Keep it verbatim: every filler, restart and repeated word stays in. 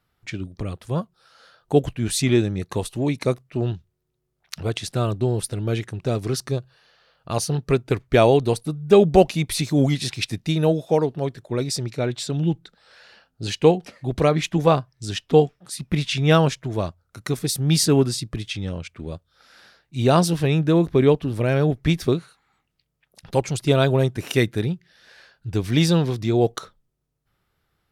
че да го правя това, колкото и усилия да ми е коствало и както вече стана дума в стремежи към тази връзка, аз съм претърпявал доста дълбоки психологически щети и много хора от моите колеги са ми казали, че съм луд. Защо го правиш това? Защо си причиняваш това? Какъв е смисъл да си причиняваш това? И аз в един дълъг период от време опитвах точно с тия най-големите хейтери да влизам в диалог.